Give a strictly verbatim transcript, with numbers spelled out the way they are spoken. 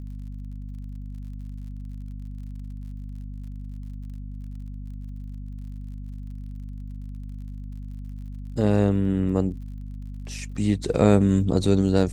Ähm, man spielt, ähm, also mit seinen